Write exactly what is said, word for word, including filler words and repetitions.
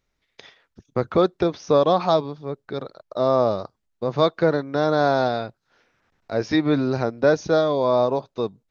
فكنت بصراحة بفكر اه بفكر ان انا اسيب الهندسة واروح طب.